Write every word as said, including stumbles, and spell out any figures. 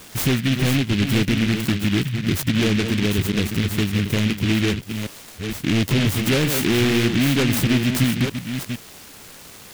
Sezgin Kanuni Kulu, C H P milletvekili, eski Diyarbakır Valisi Başkanı Sezgin Kanuni Kulu ile e, konuşacağız. E, iyi de bir süreç için